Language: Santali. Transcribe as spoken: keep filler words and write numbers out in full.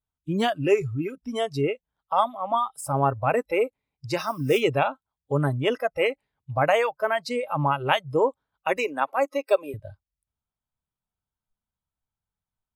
ᱤᱧᱟᱜ ᱞᱟᱹᱭ ᱦᱩᱭᱩᱜ ᱛᱤᱧᱟ ᱡᱮ ᱟᱢ ᱟᱢᱟᱜ ᱥᱟᱶᱟᱨ ᱵᱟᱨᱮᱛᱮ ᱡᱟᱦᱟᱸᱢ ᱞᱟᱹᱭ ᱮᱫᱟ ᱚᱱᱟ ᱧᱮᱞ ᱠᱟᱛᱮ ᱵᱟᱰᱟᱭᱚᱜ ᱠᱟᱱᱟ ᱡᱮ ᱟᱢᱟᱜ ᱞᱟᱡᱽ ᱫᱚ ᱟᱹᱰᱤ ᱱᱟᱯᱟᱭ ᱛᱮᱭ ᱠᱟᱹᱢᱤ ᱮᱫᱟ ᱾